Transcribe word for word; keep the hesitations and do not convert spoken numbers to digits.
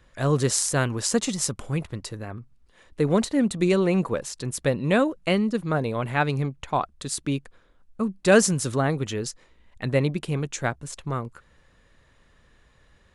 eldest son was such a disappointment to them. They wanted him to be a linguist and spent no end of money on having him taught to speak, oh, dozens of languages, and then he became a Trappist monk.